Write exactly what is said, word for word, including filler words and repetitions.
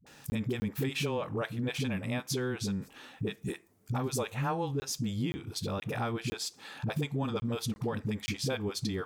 and giving facial recognition and answers. And it, it I was like, how will this be used? Like, I was just, I think one of the most important things she said was to your